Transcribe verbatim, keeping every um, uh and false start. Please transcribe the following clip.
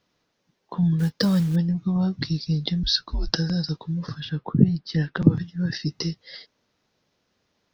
Ku munota wa nyuma nibwo babwiye King James ko batazaza kumufasha kubera ikiraka bari bafite